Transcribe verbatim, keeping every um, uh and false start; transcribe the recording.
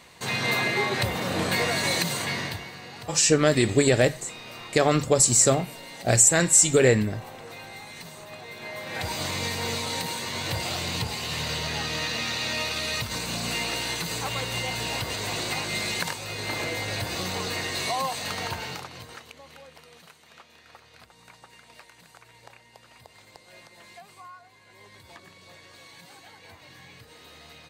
Chemin des Bruyérettes, quarante-trois, six cents à Sainte-Sigolène.